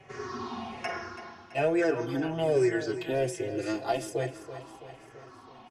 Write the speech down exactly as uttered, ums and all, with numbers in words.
Now we add one hundred milliliters of kerosene and isolate